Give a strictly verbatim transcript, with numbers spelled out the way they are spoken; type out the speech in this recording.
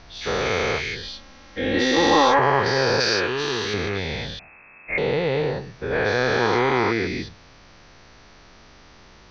structures.